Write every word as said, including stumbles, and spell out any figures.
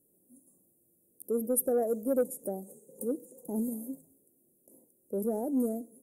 To dostala od dědečka. Ano. Pořádně.